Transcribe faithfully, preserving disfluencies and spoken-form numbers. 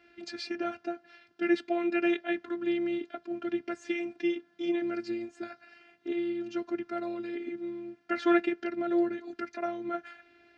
sia data per rispondere ai problemi appunto dei pazienti in emergenza. E un gioco di parole, persone che per malore o per trauma